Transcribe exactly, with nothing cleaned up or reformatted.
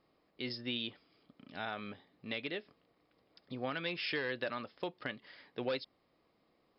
is the um, negative. You want to make sure that on the footprint the white